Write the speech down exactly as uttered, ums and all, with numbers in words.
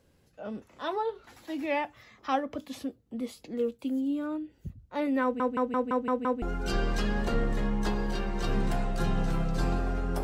Um, I'm gonna figure out how to put this this little thingy on, and now we, now we, now we, now we, now we.